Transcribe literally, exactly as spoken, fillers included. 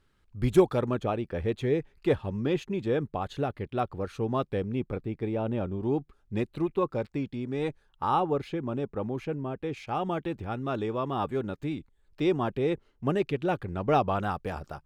બીજો કર્મચારી કહે છે કે, હંમેશની જેમ પાછલા કેટલાક વર્ષોમાં તેમની પ્રતિક્રિયાને અનુરૂપ નેતૃત્વ કરતી ટીમે આ વર્ષે મને પ્રમોશન માટે શા માટે ધ્યાનમાં લેવામાં આવ્યો નથી તે માટે મને કેટલાક નબળા બહાના આપ્યા હતા.